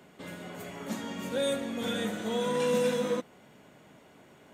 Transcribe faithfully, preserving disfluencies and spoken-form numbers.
Take my home.